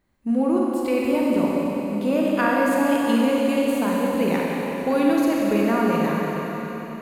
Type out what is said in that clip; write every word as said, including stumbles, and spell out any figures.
ᱢᱩᱲᱩᱫ ᱥᱴᱮᱰᱤᱭᱟᱢ ᱫᱚ ᱜᱮᱞ ᱟᱨᱮ ᱥᱟᱭ ᱤᱨᱟᱹᱞ ᱜᱮᱞ ᱥᱟᱹᱦᱤᱛ ᱨᱮᱭᱟᱜ ᱯᱳᱭᱞᱳ ᱥᱮᱫ ᱵᱮᱱᱟᱣ ᱞᱮᱱᱟ ᱾